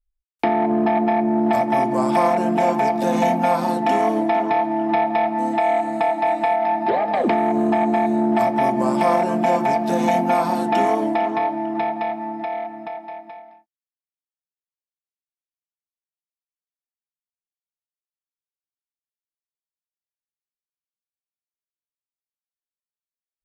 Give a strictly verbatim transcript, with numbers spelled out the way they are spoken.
I put my heart in everything I do. I put my heart in everything I do.